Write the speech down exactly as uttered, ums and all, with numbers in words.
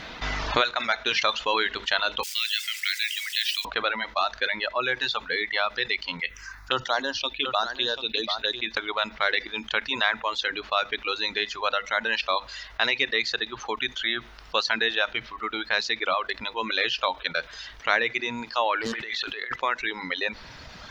Welcome back to stocks for YouTube channel. तो आज हम ट्राइडेंट लिमिटेड स्टॉक के बारे में बात करेंगे और लेटेस्ट अपडेट यहाँ पे देखेंगे। तो ट्राइडेंट स्टॉक की बात की जाए तो देख सकते हैं कि तकरीबन फ्राइडे के दिन thirty nine point seventy five पे क्लोजिंग दे चुका था ट्राइडेंट स्टॉक, यानी कि देख सकते हैं कि फोर्टी थ्री परसेंटेज यहाँ पे फिफ्टी टू वीक से गिरावट देखने को मिले स्टॉक के अंदर। फ्राइडे के दिन का वॉल्यूम भी देख सकते हैं एट पॉइंट थ्री मिलियन